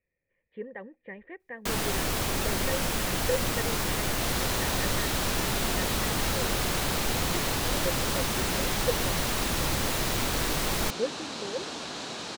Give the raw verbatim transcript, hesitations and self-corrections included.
chiếm đóng trái phép cao nguyên Iraq ở đây đây là điều với tuyên bố